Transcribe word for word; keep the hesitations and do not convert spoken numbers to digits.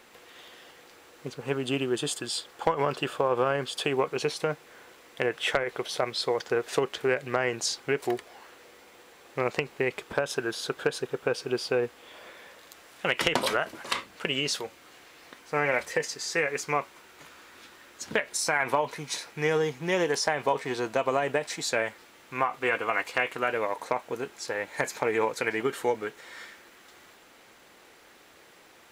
and some heavy duty resistors, zero point one two five ohms, two watt resistor, and a choke of some sort, a filter out mains ripple. And I think they're capacitors, suppressor capacitors, so I'm going to keep all that. Pretty useful. So I'm going to test this out. It's my it's about the same voltage, nearly nearly the same voltage as a double A battery, so I might be able to run a calculator or a clock with it, so that's probably all it's going to be good for. But